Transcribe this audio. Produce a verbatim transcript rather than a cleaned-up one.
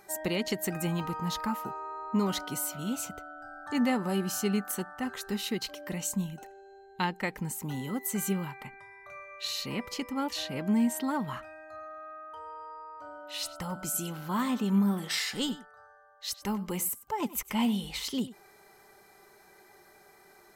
спрячется где-нибудь на шкафу, ножки свесит и давай веселиться так, что щечки краснеют. А как насмеется зевака, шепчет волшебные слова. Чтоб зевали малыши, чтобы спать скорее шли.